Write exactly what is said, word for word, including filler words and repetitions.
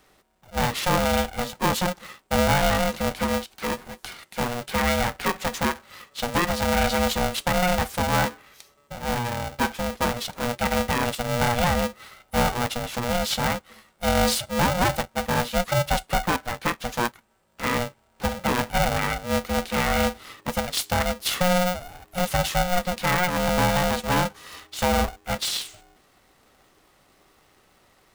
Uh, Sony is awesome, and Roland can, can, can carry a capture track, so that is amazing. So spending the four uh, booking points on getting pairs from Marianne uh, working for Lisa is well worth it, because you can just pick up that capture track and put it anywhere. You can carry, I think it's thirty-two infantry you can carry on the Roland as well, so it's